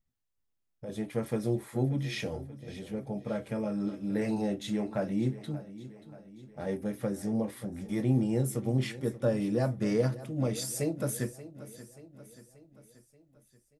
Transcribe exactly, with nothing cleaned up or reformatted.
A gente vai fazer um fogo de chão. A gente vai comprar aquela lenha de eucalipto, aí vai fazer uma fogueira imensa. Vamos espetar ele aberto, mas sem estar